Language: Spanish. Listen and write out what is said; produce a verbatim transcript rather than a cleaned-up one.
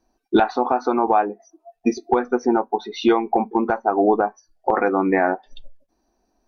Las hojas son ovales, dispuestas en oposición con puntas agudas o redondeadas.